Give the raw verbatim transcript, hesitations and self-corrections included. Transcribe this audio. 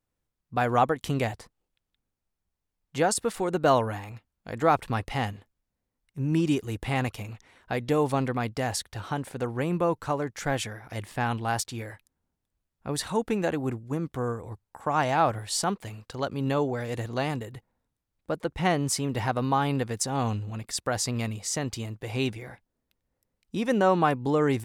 by Robert Kinguet. Just before the bell rang, I dropped my pen. Immediately panicking, I dove under my desk to hunt for the rainbow-colored treasure I had found last year. I was hoping that it would whimper or cry out or something to let me know where it had landed, but the pen seemed to have a mind of its own when expressing any sentient behavior. Even though my blurry